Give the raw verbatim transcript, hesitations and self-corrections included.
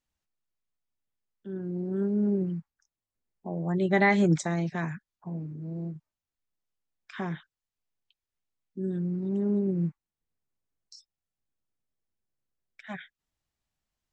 อืมโอ้โฮอันนี้ก็น่าเห็นใจค่ะโอ้โฮค่ะอืมค่ะ